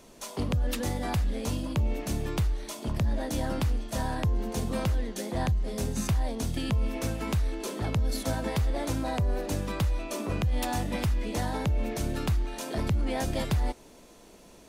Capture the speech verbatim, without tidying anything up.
y volver a reír, y cada día un instante volver a pensar en ti, y en la voz suave del mar, y volver a respirar la lluvia que cae.